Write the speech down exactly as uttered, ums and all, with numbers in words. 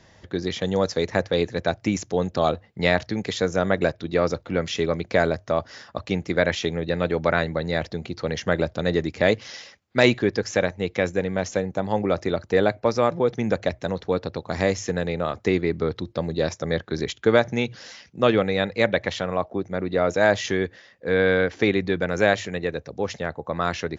közésen nyolcvanhét hetvenhétre, tehát tíz ponttal nyertünk, és ezzel meg lett ugye az a különbség, ami kellett a, a kinti vereségnél, ugye nagyobb arányban nyertünk itthon, és meg lett a negyedik hely. Melyik őtök szeretnék kezdeni, mert szerintem hangulatilag tényleg pazar volt, mind a ketten ott voltatok a helyszínen, én a tévéből tudtam ugye ezt a mérkőzést követni. Nagyon ilyen érdekesen alakult, mert ugye az első ö, fél időben az első negyedet a bosnyákok, a második